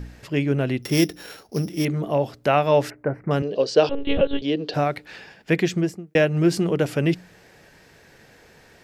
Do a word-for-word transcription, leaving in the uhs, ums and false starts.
Regionalität und eben auch darauf, dass man aus Sachen, die also jeden Tag weggeschmissen werden müssen oder vernichtet